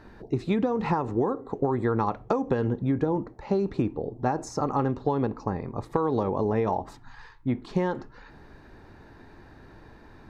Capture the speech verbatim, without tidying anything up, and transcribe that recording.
If you don't have work or you're not open, you don't pay people. That's an unemployment claim, a furlough, a layoff. You can't